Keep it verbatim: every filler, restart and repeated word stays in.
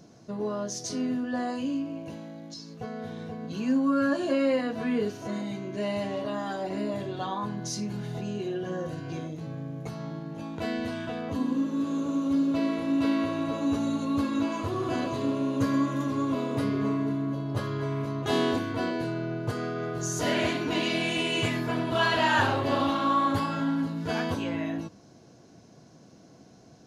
It was too late. You were everything that I had longed to feel again. Ooh. Save me from what I want. Fuck yeah.